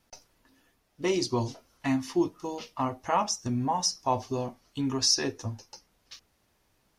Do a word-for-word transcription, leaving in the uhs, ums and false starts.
Baseball and football are perhaps the most popular in Grosseto.